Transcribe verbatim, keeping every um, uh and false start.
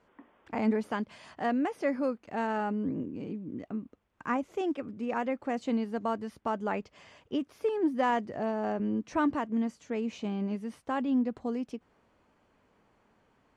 I understand. Uh, Mister Hook, um, I think the other question is about the spotlight. It seems that um, Trump administration is studying the political